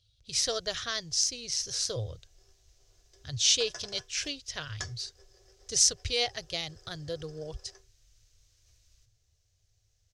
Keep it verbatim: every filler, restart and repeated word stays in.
he saw the hand seize the sword and, shaking it three times, disappear again under the water.